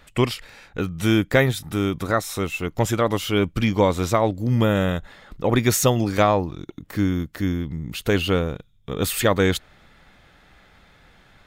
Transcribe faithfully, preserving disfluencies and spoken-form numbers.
tutores de cães de, de raças consideradas perigosas. Há alguma obrigação legal que, que esteja associada a este?